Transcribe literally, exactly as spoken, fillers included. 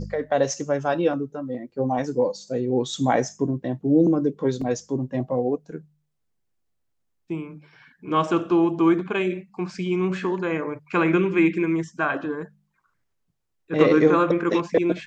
e parece que vai variando também, é que eu mais gosto. Aí eu ouço mais por um tempo uma, depois mais por um tempo a outra. Sim. Nossa, eu tô doido pra ir, conseguir ir num show dela, porque ela ainda não veio aqui na minha cidade, né? Eu tô É, doido pra eu ela vir pra eu conseguir ir no show.